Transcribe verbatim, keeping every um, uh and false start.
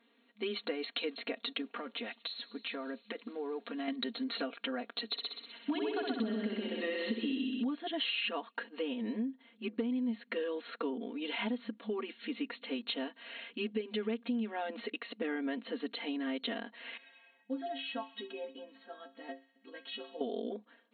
These days, kids get to do projects, which are a bit more open-ended and self-directed. When you got to Glasgow University, was it a shock then? You'd been in this girls' school, you'd had a supportive physics teacher, you'd been directing your own experiments as a teenager. Was it a shock to get inside that lecture hall